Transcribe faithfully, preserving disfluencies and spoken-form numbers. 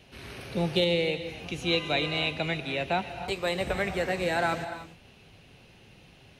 क्योंकि किसी एक भाई ने कमेंट किया था एक भाई ने कमेंट किया था कि यार आप